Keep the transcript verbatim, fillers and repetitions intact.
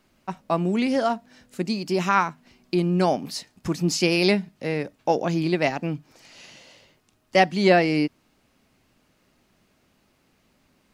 og muligheder, fordi det har enormt potentiale øh, over hele verden. Der bliver... Øh